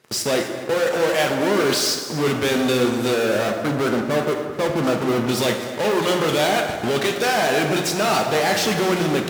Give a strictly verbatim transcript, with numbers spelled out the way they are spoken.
It's like, or, or at worst, would have been the, the uh, Friedberg and Pelper, Pelper method, where it was like, oh, remember that? Look at that. But it's not. They actually go into the